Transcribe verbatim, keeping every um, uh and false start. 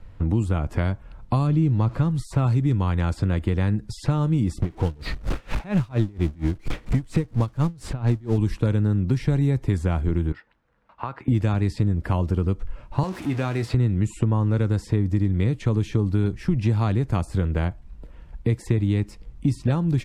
Bu zata âli makam sahibi manasına gelen Sami ismi konur. Her halleri büyük, yüksek makam sahibi oluşlarının dışarıya tezahürüdür. Hak idaresinin kaldırılıp, halk idaresinin Müslümanlara da sevdirilmeye çalışıldığı şu cehalet asrında, ekseriyet, İslam dışı